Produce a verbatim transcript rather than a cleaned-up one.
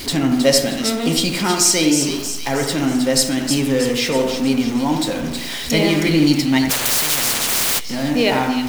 Return on investment. Mm-hmm. If you can't see a return on investment, either short, medium, or long term, then yeah. you really need to make that decision. You know? Yeah. Um,